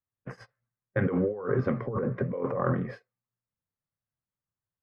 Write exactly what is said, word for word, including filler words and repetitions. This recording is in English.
And the war is important to both armies.